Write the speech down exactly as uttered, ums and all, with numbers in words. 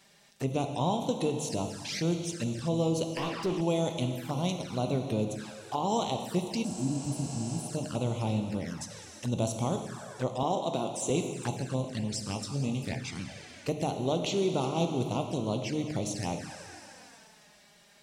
They've got all the good stuff, shirts and polos, activewear, and fine leather goods, all at fifty to eighty percent less than other high-end brands. And the best part? They're all about safe, ethical, and responsible manufacturing. Get that luxury vibe without the luxury price tag.